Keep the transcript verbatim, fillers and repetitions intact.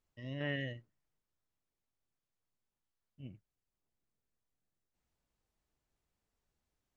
เอออืม